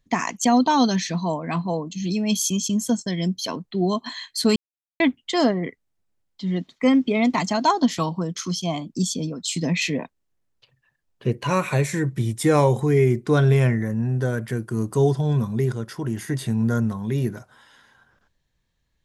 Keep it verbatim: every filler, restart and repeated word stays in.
打交道的时候，然后就是因为形形色色的人比较多，所以这这就是跟别人打交道的时候会出现一些有趣的事。对，他还是比较会锻炼人的这个沟通能力和处理事情的能力的。